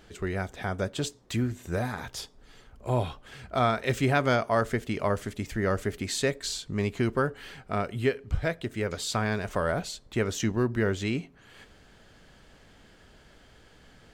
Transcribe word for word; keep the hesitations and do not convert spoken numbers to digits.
where you have to have that. Just do that. Oh, uh, if you have a R fifty, R fifty-three, R fifty-six Mini Cooper, uh, you, heck, if you have a Scion F R S, do you have a Subaru B R Z?